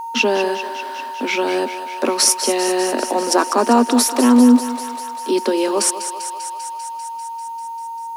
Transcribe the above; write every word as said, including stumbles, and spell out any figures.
že, že proste on zakladal tú stranu, je to jeho